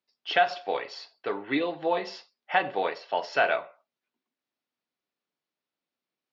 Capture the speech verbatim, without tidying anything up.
Chest voice, the real voice, head voice falsetto.